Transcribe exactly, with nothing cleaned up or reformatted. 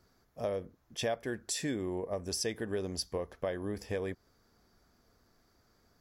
uh, chapter two of the Sacred Rhythms book by Ruth Haley.